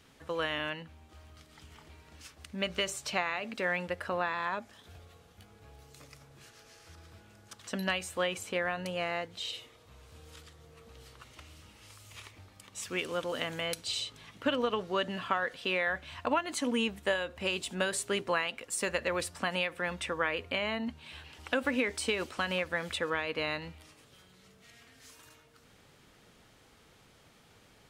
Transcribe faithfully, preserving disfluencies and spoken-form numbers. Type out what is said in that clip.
balloon. Made this tag during the collab. Some nice lace here on the edge. Sweet little image. Put a little wooden heart here. I wanted to leave the page mostly blank so that there was plenty of room to write in. Over here too, plenty of room to write in.